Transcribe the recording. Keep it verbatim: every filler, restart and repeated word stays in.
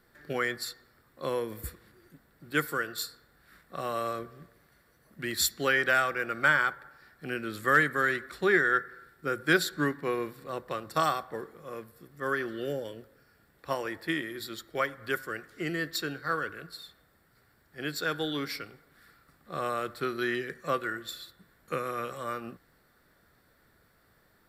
points of difference uh, be splayed out in a map, and it is very, very clear that this group of, up on top, or, of very long poly-Ts is quite different in its inheritance, in its evolution, uh, to the others uh, on